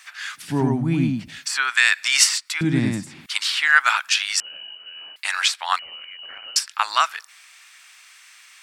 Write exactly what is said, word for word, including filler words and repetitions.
for a week so that these students can hear about Jesus and respond. I love it.